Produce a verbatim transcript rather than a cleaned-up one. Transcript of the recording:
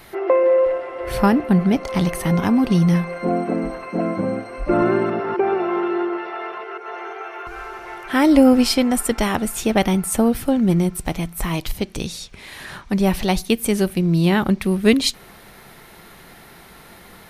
Von und mit Alexandra Molina. Hallo, wie schön, dass du da bist, hier bei deinen Soulful Minutes, bei der Zeit für dich. Und ja, vielleicht geht's dir so wie mir und du wünschst